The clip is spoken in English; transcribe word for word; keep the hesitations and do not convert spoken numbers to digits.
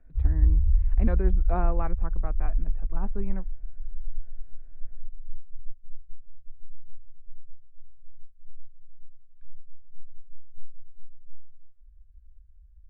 turn. I know there's uh, a lot of talk about that in the Ted Lasso universe.